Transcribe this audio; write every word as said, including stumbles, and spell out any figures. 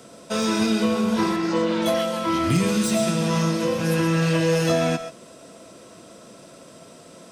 Music on the bed.